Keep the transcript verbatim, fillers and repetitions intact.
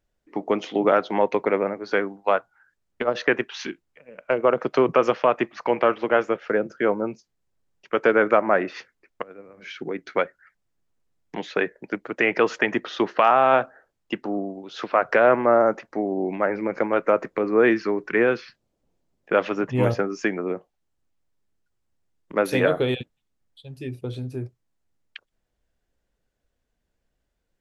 Tipo, quantos lugares uma autocaravana consegue levar. Eu acho que é tipo, se- agora que tu estás a falar tipo, de contar os lugares da frente, realmente, tipo, até deve dar mais. Tipo, uns oito, vai. Não sei. Tipo, tem aqueles que têm tipo sofá, tipo sofá-cama, tipo, mais uma cama dá tipo a dois ou três. Dá a fazer tipo umas Yeah. cenas assim, não é? Mas Sim, ok. yeah. Faz sentido, faz sentido.